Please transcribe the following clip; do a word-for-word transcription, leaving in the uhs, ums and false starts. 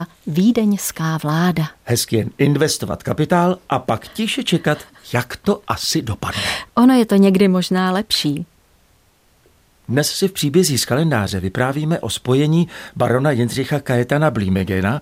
vídeňská vláda. Hezky jen investovat kapitál a pak tiše čekat, jak to asi dopadne. Ono je to někdy možná lepší. Dnes si v příbězích z kalendáře vyprávíme o spojení barona Jindřicha Kajetana Blímegena